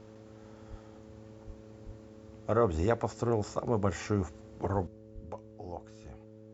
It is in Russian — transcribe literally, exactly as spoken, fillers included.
робзи я построил самую большую в роблоксе